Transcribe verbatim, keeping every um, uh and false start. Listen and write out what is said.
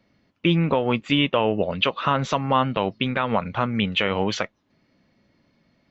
邊個會知道黃竹坑深灣道邊間雲吞麵最好食